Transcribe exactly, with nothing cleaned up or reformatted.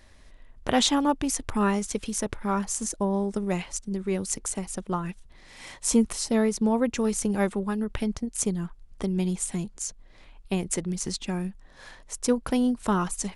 But I shall not be surprised if he surpasses all the rest in the real success of life, since there is more rejoicing over one repentant sinner than many saints," answered Missus Joe, still clinging fast to